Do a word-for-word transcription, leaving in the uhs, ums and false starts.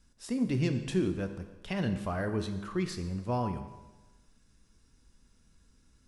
Seemed to him, too, that the cannon fire was increasing in volume.